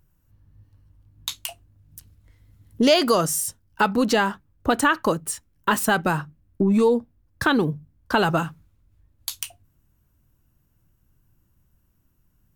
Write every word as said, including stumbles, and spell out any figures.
Lagos, Abuja, Port Harcourt, Asaba, Uyo, Kano, Calabar.